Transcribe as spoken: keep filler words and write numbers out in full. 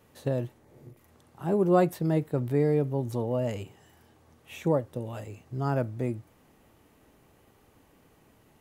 said, I would like to make a variable delay, short delay, not a big